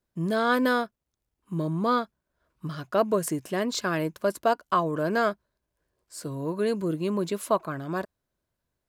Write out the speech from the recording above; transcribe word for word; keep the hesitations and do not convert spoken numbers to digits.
ना ना! मम्मा, म्हाका बसींतल्यान शाळेंत वचपाक आवडना. सगळीं भुरगीं म्हजीं फकाणां मारतात.